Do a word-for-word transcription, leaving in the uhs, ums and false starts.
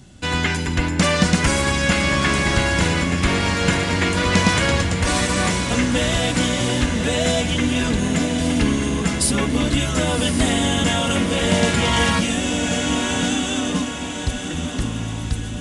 I'm begging, begging you, so put your loving hand out, I'm begging you.